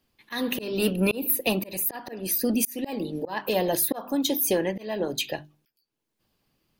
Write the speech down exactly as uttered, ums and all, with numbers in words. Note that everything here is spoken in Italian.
Anche Leibniz è interessato agli studi sulla lingua e alla sua concezione della logica.